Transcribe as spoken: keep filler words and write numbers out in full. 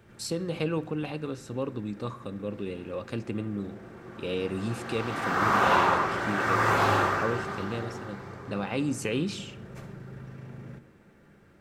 سن حلو وكل حاجة، بس برضه بيتخن برضه، يعني لو أكلت منه يعني رغيف كامل في اليوم ده كتير أوي. حاول تخليها مثلا لو عايز عيش